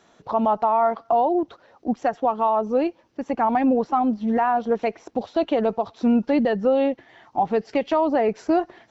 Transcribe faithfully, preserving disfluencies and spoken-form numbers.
promoteur autre ou que ça soit rasé, c'est quand même au centre du village. Là. Fait que c'est pour ça qu'il y a l'opportunité de dire on fait quelque chose avec ça.